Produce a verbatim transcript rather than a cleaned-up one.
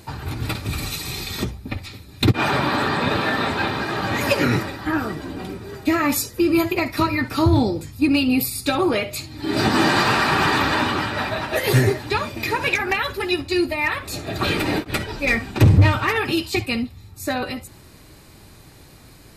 Oh, gosh, Phoebe, I think I caught your cold. You mean you stole it? Don't cover your mouth when you do that. Here, now I don't eat chicken, so it's...